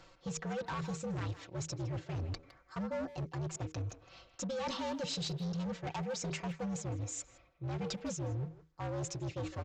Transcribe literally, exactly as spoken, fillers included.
His great office in life was to be her friend, humble and unexpectant, to be at hand if she should need him for ever so trifling a service, never to presume, always to be faithful.